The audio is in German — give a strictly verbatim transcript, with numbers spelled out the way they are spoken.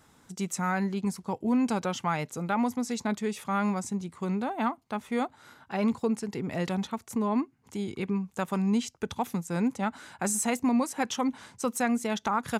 Die Zahlen liegen sogar unter der Schweiz. Und da muss man sich natürlich fragen, was sind die Gründe ja, dafür? Ein Grund sind eben Elternschaftsnormen, die eben davon nicht betroffen sind. Ja. Also das heißt, man muss halt schon sozusagen sehr stark